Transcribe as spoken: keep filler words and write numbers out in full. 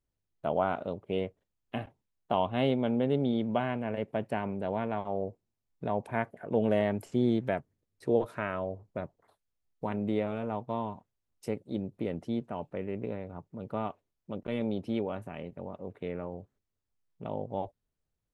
แต่ว่าเออโอเคอ่ะต่อให้มันไม่ได้มีบ้านอะไรประจำแต่ว่าเราเราพักโรงแรมที่แบบชั่วคราวแบบวันเดียวแล้วเราก็เช็คอินเปลี่ยนที่ต่อไปเรื่อยๆครับมันก็มันก็ยังมีที่อยู่อาศัยแต่ว่าโอเคเราเราก็